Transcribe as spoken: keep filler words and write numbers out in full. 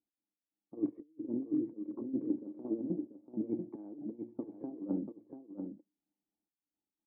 Els seus amics els contes de fades més tard els salven.